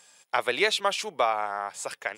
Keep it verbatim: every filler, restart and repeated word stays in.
אבל יש משהו בשחקן